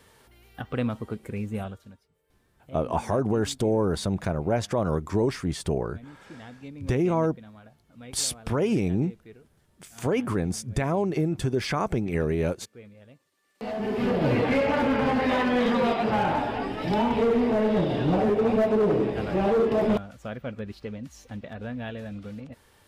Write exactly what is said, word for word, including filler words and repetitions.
అప్పుడే మాకు ఒక క్రేజీ ఆలోచన వచ్చింది. A, a hardware store or some kind of restaurant or a grocery store, they are spraying fragrance down into the shopping area. Sorry for the disturbance. అంటే అర్థం కాలేదనుకోండి.